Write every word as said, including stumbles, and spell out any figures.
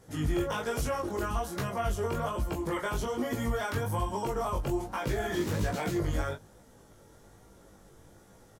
I just drunk when I house never show love. Brother show me the way I live for hold up. I did it, I give me a